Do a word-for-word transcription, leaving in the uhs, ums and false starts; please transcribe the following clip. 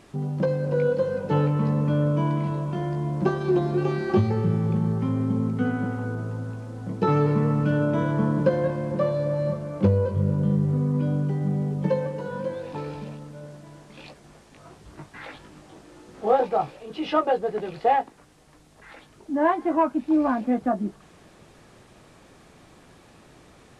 Guarda, in ci sono per smettere di te? Non c'è qualche più avanti, c'è di.